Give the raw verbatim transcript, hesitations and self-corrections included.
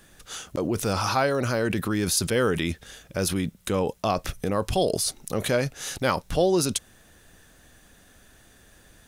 but with a higher and higher degree of severity as we go up in our poles. Okay? Now, pole is a